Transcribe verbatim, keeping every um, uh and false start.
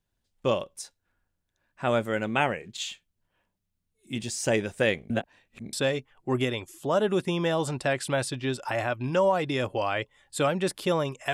But, however, in a marriage, you just say the thing. Say, we're getting flooded with emails and text messages. I have no idea why, so I'm just killing